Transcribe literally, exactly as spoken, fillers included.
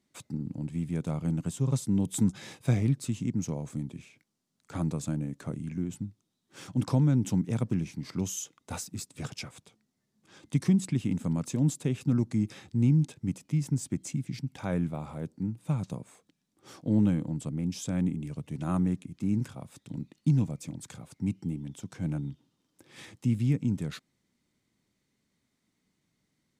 und wie wir darin Ressourcen nutzen, verhält sich ebenso aufwendig. Kann das eine K I lösen? Und kommen zum erbellichen Schluss, das ist Wirtschaft. Die künstliche Informationstechnologie nimmt mit diesen spezifischen Teilwahrheiten Fahrt auf. Ohne unser Menschsein in ihrer Dynamik, Ideenkraft und Innovationskraft mitnehmen zu können, die wir in der